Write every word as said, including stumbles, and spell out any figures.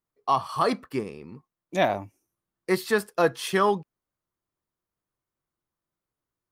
a hype game. Yeah. It's just a chill